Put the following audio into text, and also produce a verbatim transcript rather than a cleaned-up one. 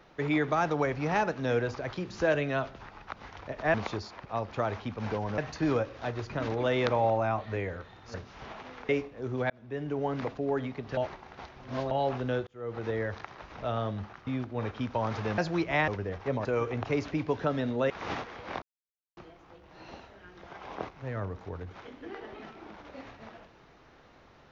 Here, by the way, if you haven't noticed, I keep setting up, and it's just, I'll try to keep them going. Add to it, I just kind of lay it all out there. So, who haven't been to one before, you can tell all the notes are over there. Um, you want to keep on to them as we add over there. So in case people come in late, they are recorded.